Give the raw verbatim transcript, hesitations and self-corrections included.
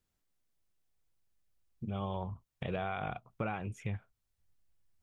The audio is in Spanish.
No, era Francia.